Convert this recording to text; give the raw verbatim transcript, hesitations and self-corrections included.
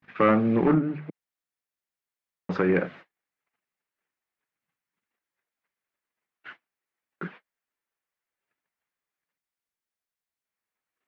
فنقول سيئة.